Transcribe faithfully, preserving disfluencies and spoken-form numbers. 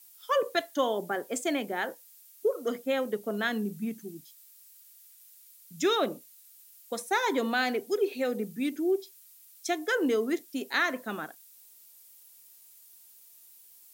hol pettowobal e sénégal ɓurɗo hewde ko nanni bituji joni ko Sadio Mané ɓuri hewde bituji caggal nde o wirti Ari Camara